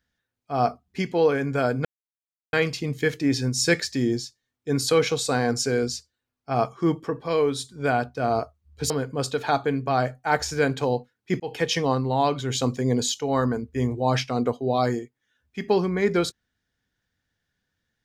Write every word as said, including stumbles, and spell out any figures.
uh, people in the nineteen fifties and sixties in social sciences uh, who proposed that uh, postponement must have happened by accidental people catching on logs or something in a storm and being washed onto Hawaii. People who made those